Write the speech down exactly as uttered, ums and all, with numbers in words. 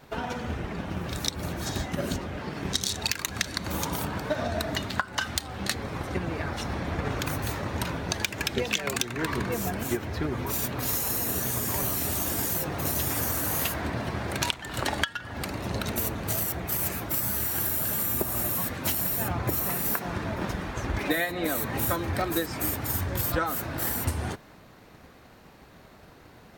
This guy over here is a gift too. Daniel, come come this John.